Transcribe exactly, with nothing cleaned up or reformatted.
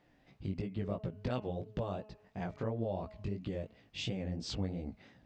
He did give up a double, but after a walk, did get Shannon swinging.